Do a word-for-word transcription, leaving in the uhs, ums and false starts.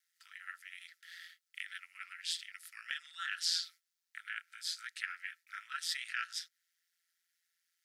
W R V in an Oilers uniform unless, and that, this is a caveat, unless he has